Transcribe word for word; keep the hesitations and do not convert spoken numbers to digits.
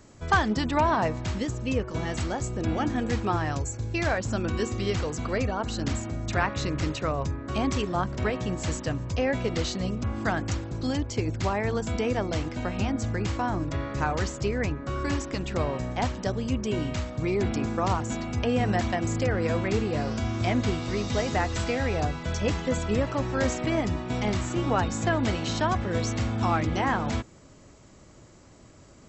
Fun to drive. This vehicle has less than one hundred miles. Here are some of this vehicle's great options: traction control, anti-lock braking system, air conditioning, front, Bluetooth wireless data link for hands-free phone, power steering, cruise control, F W D, rear defrost, A M F M stereo radio, M P three playback stereo. Take this vehicle for a spin and see why so many shoppers are now